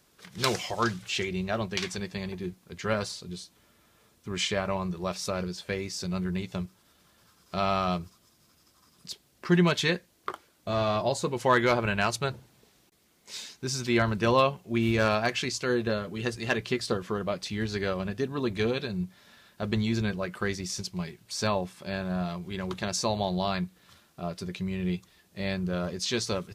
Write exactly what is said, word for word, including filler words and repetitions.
no hard shading. I don't think it's anything I need to address. I just threw a shadow on the left side of his face and underneath him. Um, that's pretty much it. Uh, also, before I go, I have an announcement. This is the Armadillo. We uh, actually started, uh, we had a Kickstarter for it about two years ago, and it did really good, and I've been using it like crazy since myself, and uh, you know, we kind of sell them online uh, to the community, and uh, it's just a